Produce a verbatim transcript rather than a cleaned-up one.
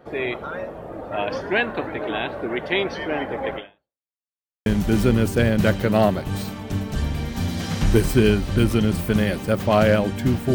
The uh, strength of the class, the retained strength of the class. In business and economics. This is Business Finance, F I L two four.